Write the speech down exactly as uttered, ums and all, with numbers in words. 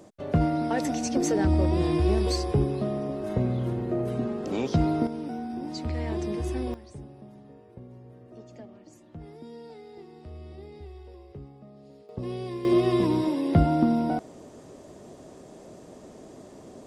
Artık hiç kimseden korkmuyorum, biliyor musun? Niye ki? Çünkü hayatımda sen varsın. İyi ki de varsın.